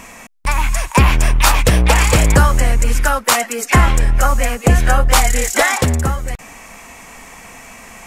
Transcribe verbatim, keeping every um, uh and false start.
Go babies, go babies, go babies, go babies, go babies.